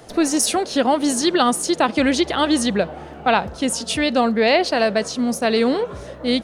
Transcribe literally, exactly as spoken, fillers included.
Exposition qui rend visible un site archéologique invisible, voilà, qui est situé dans le Buëch, à la Bâtie Mont-Saléon, et